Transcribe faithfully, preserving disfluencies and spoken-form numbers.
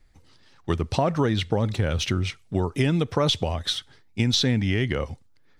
where the Padres broadcasters were in the press box in San Diego